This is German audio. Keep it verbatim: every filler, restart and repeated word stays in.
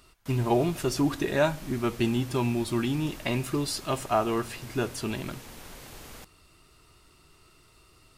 In Rom versuchte er, über Benito Mussolini Einfluss auf Adolf Hitler zu nehmen.